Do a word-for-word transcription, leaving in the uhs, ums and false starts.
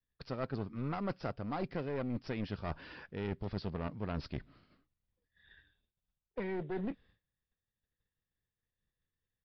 קצרה כזאת, מה מצאת? מה עיקרי הממצאים שלך, פרופסור וולנסקי? באמת